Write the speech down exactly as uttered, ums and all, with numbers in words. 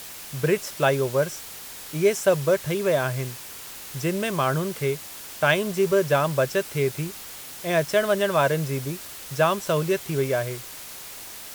Bridge flyovers इहे सभु बि ठही विया आहिनि जिनि में माण्हुनि खे टाइम जी बि जाम बचत थिए थी ऐं अचण वञण वारनि जी बि जाम सहूलियत थी वेई आहे।